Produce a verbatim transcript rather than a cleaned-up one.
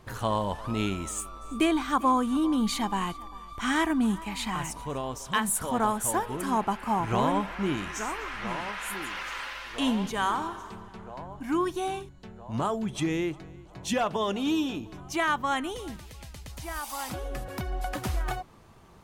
خواه نیست. دل هوایی می شود، پر می کشد از خراسان, از خراسان تا به کابل. راه نیست. اینجا روی موج جوانی. جوانی جوانی